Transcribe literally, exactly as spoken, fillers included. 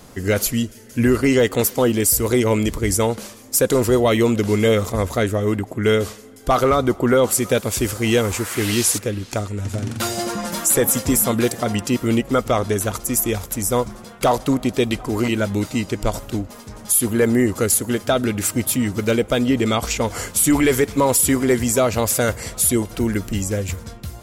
gratuit. Le rire est constant, il est sourire omniprésent. C'est un vrai royaume de bonheur, un vrai joyau de couleurs. Parlant de couleurs, c'était en février, un jour férié, c'était le carnaval. Cette cité semblait être habitée uniquement par des artistes et artisans, car tout était décoré et la beauté était partout. Sur les murs, sur les tables de friture, dans les paniers des marchands, sur les vêtements, sur les visages, enfin, sur tout le paysage.